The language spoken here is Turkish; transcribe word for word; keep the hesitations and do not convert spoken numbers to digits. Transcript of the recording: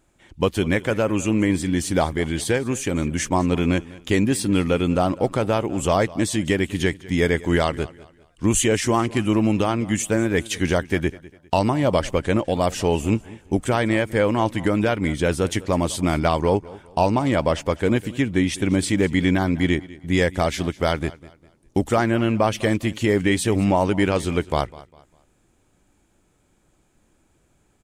Batı ne kadar uzun menzilli silah verirse Rusya'nın düşmanlarını kendi sınırlarından o kadar uzağa etmesi gerekecek diyerek uyardı. Rusya şu anki durumundan güçlenerek çıkacak dedi. Almanya Başbakanı Olaf Scholz'un Ukrayna'ya F on altı göndermeyeceğiz açıklamasına Lavrov, Almanya Başbakanı fikir değiştirmesiyle bilinen biri diye karşılık verdi. Ukrayna'nın başkenti Kiev'de ise hummalı bir hazırlık var.